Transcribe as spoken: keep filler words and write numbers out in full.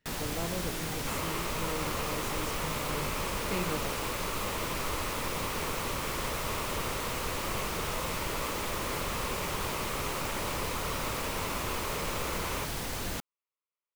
The level that you will see here is favorable.